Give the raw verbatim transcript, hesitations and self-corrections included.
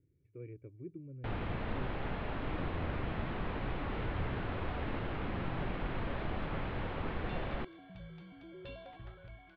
История это выдуманная.